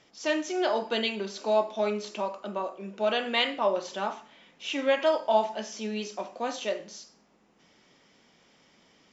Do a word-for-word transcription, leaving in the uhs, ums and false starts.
Sensing the opening to score points talk about important manpower stuff, she rattled off a series of questions.